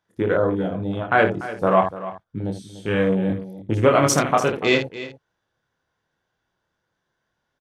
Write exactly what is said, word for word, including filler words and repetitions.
كتير أوي يعني عادي الصراحة، مش مش بابقى مثلًا حاطط إيه